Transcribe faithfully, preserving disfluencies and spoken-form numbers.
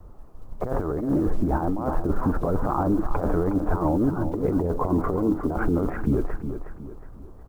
Kettering ist die Heimat des Fußballvereins Kettering Town, der in der Conference National spielt.